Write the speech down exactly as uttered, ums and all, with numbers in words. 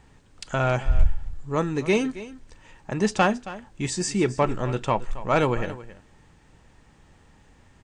uh, run the game, and this time you should see a button on the top right over here.